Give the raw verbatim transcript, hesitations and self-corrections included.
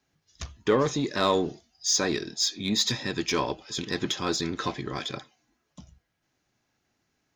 Dorothy L. Sayers used to have a job as an advertising copywriter.